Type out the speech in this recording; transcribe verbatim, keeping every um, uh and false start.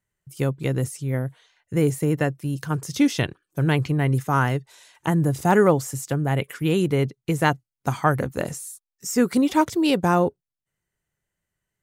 Ethiopia this year. They say that the Constitution from nineteen ninety-five and the federal system that it created is at the heart of this. So can you talk to me about